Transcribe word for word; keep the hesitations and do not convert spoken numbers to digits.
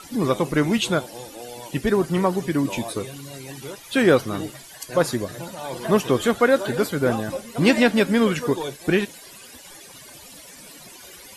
Ну, зато привычно. Теперь вот не могу переучиться. Все ясно. Спасибо. Ну что, все в порядке? До свидания. Нет, нет, нет, минуточку. При...